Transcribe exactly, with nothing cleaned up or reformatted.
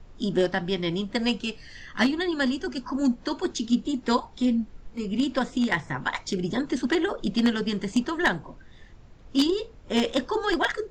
y veo también en internet que hay un animalito que es como un topo chiquitito, que es negrito así, azabache, brillante su pelo, y tiene los dientecitos blancos. Y eh, es como igual que un